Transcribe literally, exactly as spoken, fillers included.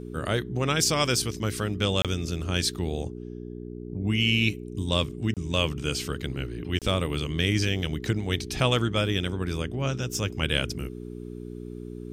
I when I saw this with my friend Bill Evans in high school, we loved we loved this frickin' movie. We thought it was amazing, and we couldn't wait to tell everybody. And everybody's like, "What? That's like my dad's movie."